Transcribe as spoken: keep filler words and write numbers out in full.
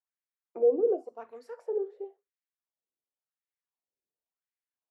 Mais non, mais c'est pas comme ça que ça marchait.